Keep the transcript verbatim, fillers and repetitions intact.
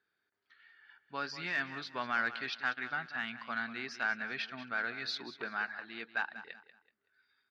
بازی امروز با مراکش تقریبا تعیین کننده سرنوشت اون برای صعود به مرحله بعده.